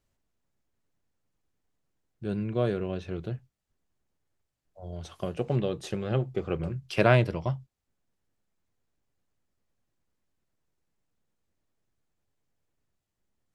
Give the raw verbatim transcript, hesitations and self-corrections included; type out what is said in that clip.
면과 여러 가지 재료들. 어, 잠깐만 조금 더 질문해 볼게. 그러면 계란이 들어가?